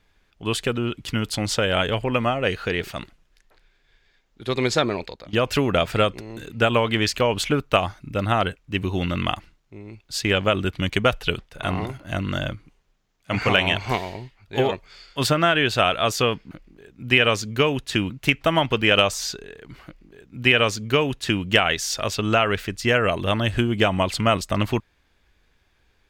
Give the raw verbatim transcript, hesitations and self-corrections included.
Och då ska du, Knutsson, säga, jag håller med dig, sheriffen. Du tror att de är sämre än åtta åtta? Jag tror det, för att mm. det laget vi ska avsluta den här divisionen med mm. ser väldigt mycket bättre ut än, mm. än, äh, än på länge. Ja, och, och sen är det ju så här, alltså deras go-to, tittar man på deras deras go-to guys, alltså Larry Fitzgerald, han är hur gammal som helst, han är fort